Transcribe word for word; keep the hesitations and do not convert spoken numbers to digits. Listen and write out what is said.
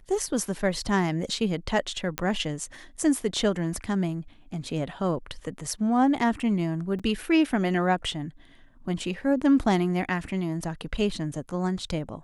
This was the first time that she had touched her brushes since the children's coming, and she had hoped that this one afternoon would be free from interruption when she heard them planning their afternoon's occupations at the lunch table.